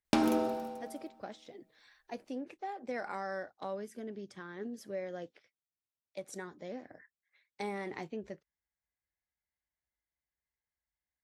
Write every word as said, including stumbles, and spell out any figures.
That's a good question. I think that there are always going to be times where like it's not there. And I think that